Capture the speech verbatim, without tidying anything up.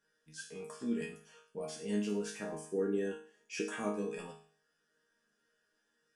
including Los Angeles, California, Chicago, Illinois,